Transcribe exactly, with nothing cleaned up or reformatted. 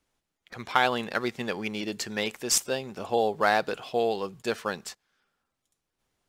compiling everything that we needed to make this thing, the whole rabbit hole of different